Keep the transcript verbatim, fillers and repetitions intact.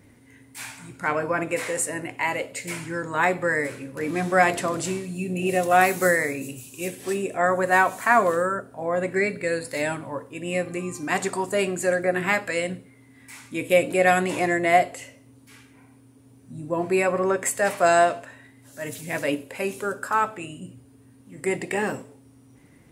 You probably want to get this and add it to your library. Remember, I told you you need a library. If we are without power or the grid goes down or any of these magical things that are going to happen, you can't get on the internet. You won't be able to look stuff up. But if you have a paper copy, you're good to go.